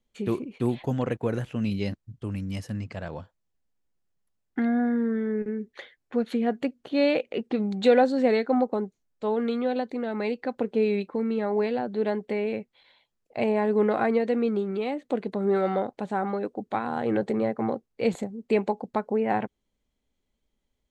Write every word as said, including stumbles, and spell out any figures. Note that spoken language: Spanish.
¿Tú, tú cómo recuerdas tu niñez, tu niñez en Nicaragua? Mm, pues fíjate que, eh, que yo lo asociaría como con todo un niño de Latinoamérica porque viví con mi abuela durante eh, algunos años de mi niñez, porque pues mi mamá pasaba muy ocupada y no tenía como ese tiempo para cuidar.